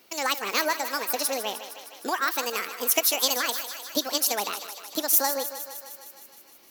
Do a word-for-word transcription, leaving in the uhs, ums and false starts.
in their life run. I love those moments. They're just really rare. More often than not, in Scripture and in life, people inch their way back. People slowly